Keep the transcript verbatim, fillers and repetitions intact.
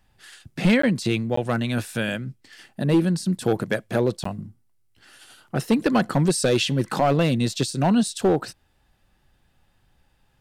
parenting while running a firm, and even some talk about Peloton. I think that my conversation with Kylene is just an honest talk